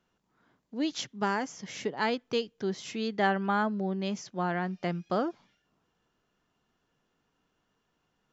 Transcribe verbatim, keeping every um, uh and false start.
which bus should I take to Sri Darma Muneeswaran Temple?